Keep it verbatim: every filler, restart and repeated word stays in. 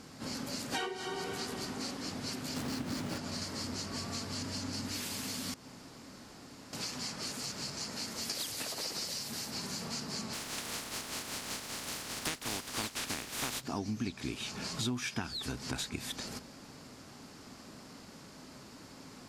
Augenblicklich, so stark wirkt das Gift.